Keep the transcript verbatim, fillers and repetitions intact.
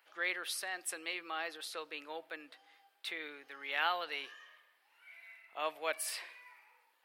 greater sense, and maybe my eyes are still being opened to the reality of what's